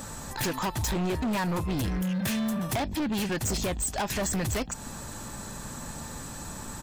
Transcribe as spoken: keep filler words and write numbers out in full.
Prekop trainiert Janowy. Appleby wird sich jetzt auf das mit sechs